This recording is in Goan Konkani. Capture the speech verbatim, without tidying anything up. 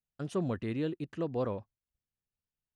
तांचो मटेरियल इतलो बरो